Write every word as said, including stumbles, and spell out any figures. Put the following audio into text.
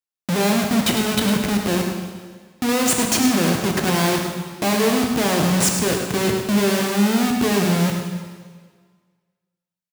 Then he turned to the people. "Here is the timber," he cried, "already felled and split for your new building."